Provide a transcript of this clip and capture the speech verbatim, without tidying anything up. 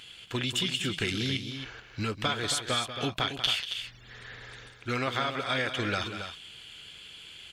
politiques du pays ne paraissent pas opaques. L'honorable Ayatollah